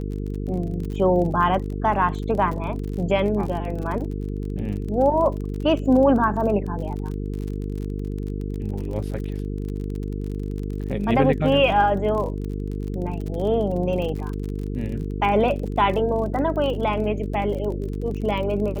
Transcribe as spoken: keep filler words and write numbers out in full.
जो भारत का राष्ट्रीय गाना है जन गण मन, वो किस मूल भाषा में लिखा गया था? मूल भाषा किस? मतलब उसकी जो नहीं हिंदी नहीं था। पहले स्टार्टिंग में होता ना कोई लैंग्वेज, पहले उस लैंग्वेज में